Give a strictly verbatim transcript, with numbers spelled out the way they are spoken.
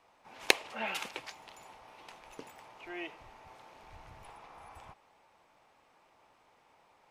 Tree.